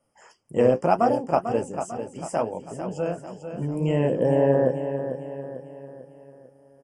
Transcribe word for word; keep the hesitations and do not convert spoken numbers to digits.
Prawa ręka prezesa pisał o tym, że